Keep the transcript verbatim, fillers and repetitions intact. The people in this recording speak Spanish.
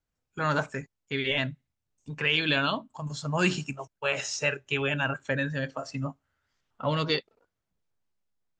Lo notaste. Qué bien. Increíble, ¿no? Cuando sonó dije que no puede ser, qué buena referencia, me fascinó. A uno que